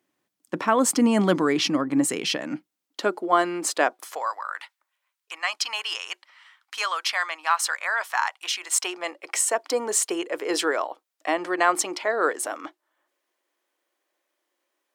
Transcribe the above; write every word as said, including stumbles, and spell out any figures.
The Palestinian Liberation Organization took one step forward. In nineteen eighty-eight, P L O chairman Yasser Arafat issued a statement accepting the state of Israel and renouncing terrorism.